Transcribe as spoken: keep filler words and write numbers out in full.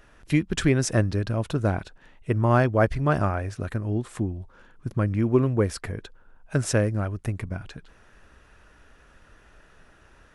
Feud between us ended, after that, in my wiping my eyes like an old fool with my new woolen waistcoat and saying I would think about it.